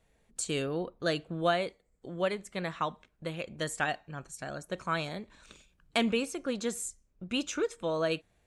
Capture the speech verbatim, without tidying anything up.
too, like what what it's going to help the the style, not the stylist, the client, and basically just be truthful. Like,